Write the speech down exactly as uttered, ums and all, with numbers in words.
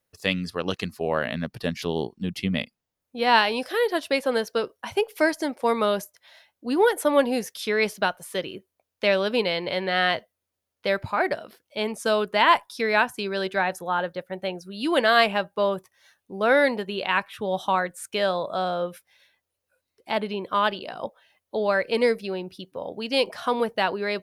things we're looking for in a potential new teammate. Yeah, and you kind of touched base on this, but I think first and foremost, we want someone who's curious about the city they're living in and that they're part of. And so that curiosity really drives a lot of different things. You and I have both learned the actual hard skill of editing audio or interviewing people. We didn't come with that. We were able